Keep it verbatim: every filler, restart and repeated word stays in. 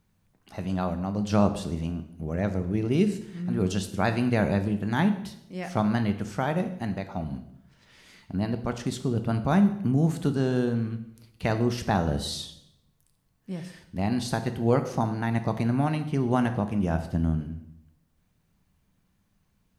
having our normal jobs, living wherever we live, mm-hmm. and we were just driving there every night yeah. from Monday to Friday and back home. And then the Portuguese school at one point moved to the Queluz Palace. Yes. Then started to work from nine o'clock in the morning till one o'clock in the afternoon.